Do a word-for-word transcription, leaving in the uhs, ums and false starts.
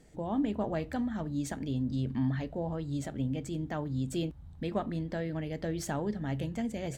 如果美國為今後二十年而唔係過去二十年嘅戰鬥而戰，美國面對我哋嘅對手同埋競爭者嘅時